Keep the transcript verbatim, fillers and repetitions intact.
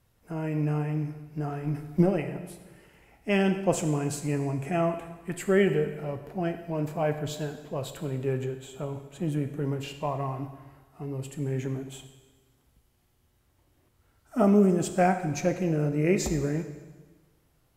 nine nine nine milliamps. And plus or minus, again, one count. It's rated at uh, zero point one five percent plus twenty digits, so seems to be pretty much spot on on those two measurements. Uh, moving this back and checking uh, the A C ring.